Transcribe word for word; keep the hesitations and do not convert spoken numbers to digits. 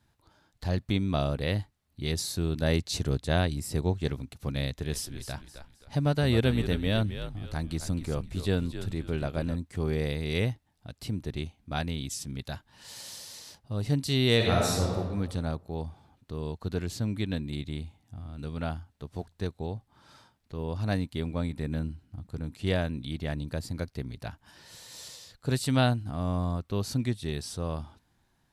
달빛 마을에 예수 나의 치료자 이 세 곡 여러분께 보내드렸습니다. 해마다 여름이 되면 단기 선교 비전 트립을 나가는 교회의 팀들이 많이 있습니다. 어, 현지에 가서 복음을 전하고 또 그들을 섬기는 일이 어, 너무나 또 복되고 또 하나님께 영광이 되는 그런 귀한 일이 아닌가 생각됩니다. 그렇지만 어, 또 선교지에서